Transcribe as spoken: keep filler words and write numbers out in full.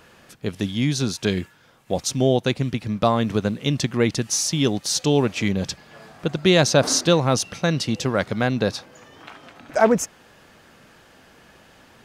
if the users do. What's more, they can be combined with an integrated sealed storage unit, but the B S F still has plenty to recommend it. I would